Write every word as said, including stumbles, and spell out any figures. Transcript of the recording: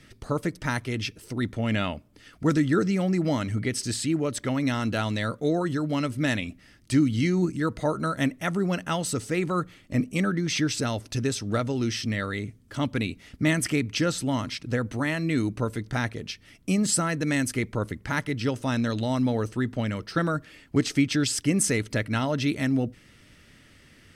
Perfect Package three point oh. Whether you're the only one who gets to see what's going on down there or you're one of many, do you, your partner, and everyone else a favor and introduce yourself to this revolutionary company. Manscaped just launched their brand new Perfect Package. Inside the Manscaped Perfect Package, you'll find their Lawnmower three point oh trimmer, which features skin-safe technology and will